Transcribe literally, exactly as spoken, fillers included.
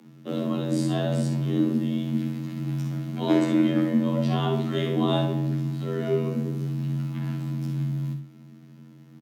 Uh, what it says in the bulletin here. Go John three one through